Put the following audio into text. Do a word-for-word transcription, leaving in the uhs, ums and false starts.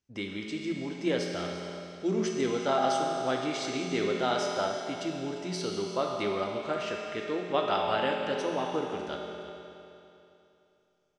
देवीची जी मुर्ती आसता, पुरूश देवता आसूं वा जी श्री देवता आसता तिची मुर्ती सजोवपाक देवळा मुखार शक्यतो वा गाभाऱ्यांत तेचो वापर करतात.